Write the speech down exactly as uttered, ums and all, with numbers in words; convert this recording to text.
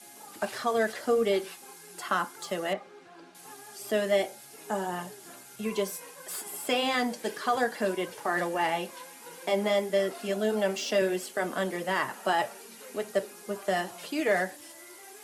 a color-coded top to it so that uh, you just sand the color-coded part away, and then the, the aluminum shows from under that. But with the with the pewter,